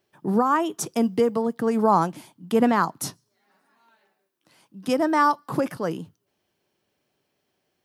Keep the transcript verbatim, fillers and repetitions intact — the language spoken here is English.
Right and biblically wrong. Get them out. Get them out quickly.